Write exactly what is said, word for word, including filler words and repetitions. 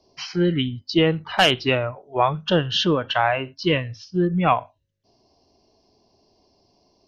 司礼监太监王振设宅建私庙。